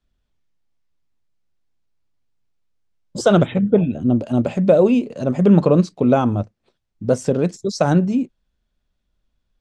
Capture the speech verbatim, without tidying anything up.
بص انا بحب ال... انا ب... انا بحب قوي، انا بحب المكرونات كلها عامه. بس الريد صوص عندي